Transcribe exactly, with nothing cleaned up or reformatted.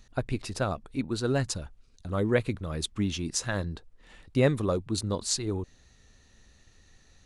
I picked it up. It was a letter, and I recognized Brigitte's hand. The envelope was not sealed.